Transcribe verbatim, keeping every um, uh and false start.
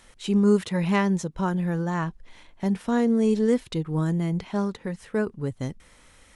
She moved her hands upon her lap and finally lifted one and held her throat with it.